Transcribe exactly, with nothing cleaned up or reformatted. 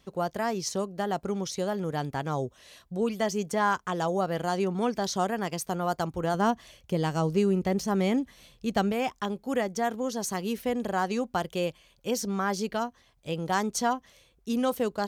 quatre i soc de la promoció del noranta-nou. Vull desitjar a la U A B Ràdio molta sort en aquesta nova temporada, que la gaudiu intensament, i també encoratjar-vos a seguir fent ràdio perquè és màgica, enganxa, i no feu cas